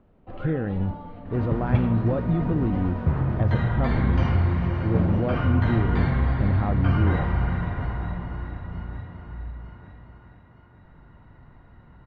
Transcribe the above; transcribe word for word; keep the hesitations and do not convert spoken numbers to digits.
Caring is aligning what you believe as a company with what you do and how you do it.